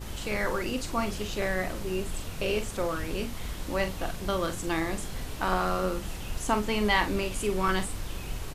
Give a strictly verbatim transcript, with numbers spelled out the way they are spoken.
share, we're each going to share at least a story with the listeners of something that makes you want to